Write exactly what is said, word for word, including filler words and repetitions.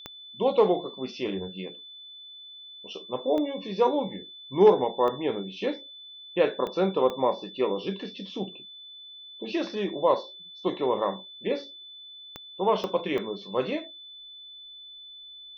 до того, как вы сели на диету. Напомню физиологию. Норма по обмену веществ пять процентов от массы тела жидкости в сутки. То есть если у вас сто килограмм вес, то ваша потребность в воде